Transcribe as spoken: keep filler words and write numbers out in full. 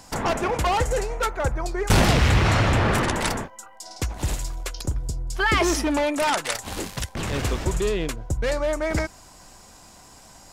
Ah, tem um base ainda, cara. Tem um bem mais. Flash! Esse mangada. Eu tô com o B ainda. Vem, vem, vem, vem.